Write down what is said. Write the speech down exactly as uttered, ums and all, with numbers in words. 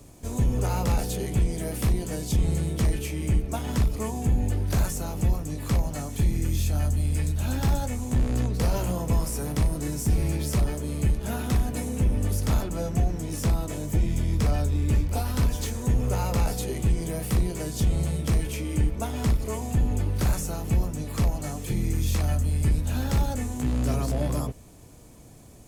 بچگی رفیق جینگه کی محروم تصور میکنم پیشم این هر روز در آسمون زیر زمین هنوز قلبمون میزنه بی دلیل برجور بچگی رفیق جینگه کی محروم تصور میکنم پیشم این هر روز در موقعم